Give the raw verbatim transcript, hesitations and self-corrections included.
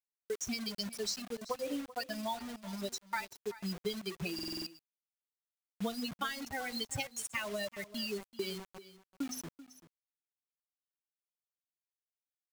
pretending, and so she was waiting for the moment in which Christ would be vindicated. When we find her in the text, however, he has been crucified.